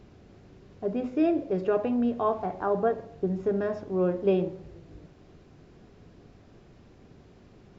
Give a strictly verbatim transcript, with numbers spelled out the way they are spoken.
Addisyn is dropping me off at Albert Winsemius Lane